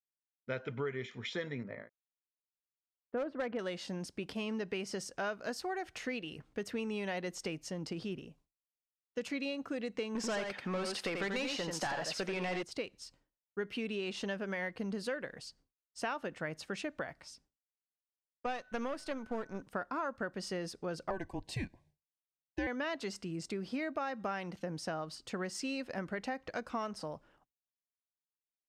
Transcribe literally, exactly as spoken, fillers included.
that the British were sending there. Those regulations became the basis of a sort of treaty between the United States and Tahiti. The treaty included things like, like most favored nation status for the United States, repudiation of American deserters, salvage rights for shipwrecks. But the most important for our purposes was Article two. Their Majesties do hereby bind themselves to receive and protect a consul